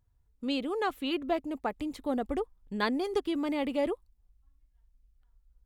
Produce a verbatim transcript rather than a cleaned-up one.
మీరు నా ఫీడ్ బ్యాక్ని పట్టించుకోనప్పుడు నన్నెందుకు ఇమ్మని అడిగారు?